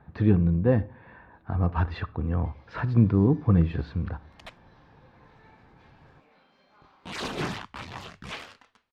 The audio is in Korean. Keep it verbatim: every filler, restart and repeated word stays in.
드렸는데 아마 받으셨군요. 사진도 보내주셨습니다.